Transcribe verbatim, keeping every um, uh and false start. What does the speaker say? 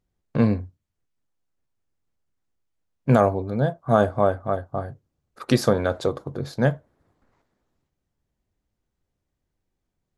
うん。なるほどね。はいはいはいはい。不起訴になっちゃうってことですね。